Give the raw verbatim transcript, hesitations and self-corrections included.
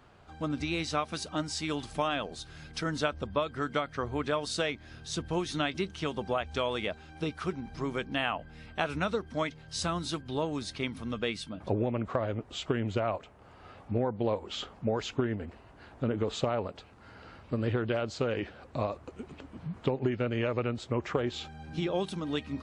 when the D A's office unsealed files. Turns out the bug heard Doctor Hodel say, "Supposing I did kill the Black Dahlia." They couldn't prove it now. At another point, sounds of blows came from the basement. A woman cry, screams out. More blows, more screaming. Then it goes silent. Then they hear Dad say, uh, don't leave any evidence, no trace. He ultimately concluded